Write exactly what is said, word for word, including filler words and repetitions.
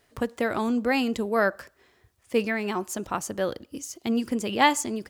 put their own brain to work figuring out some possibilities. And you can say yes and you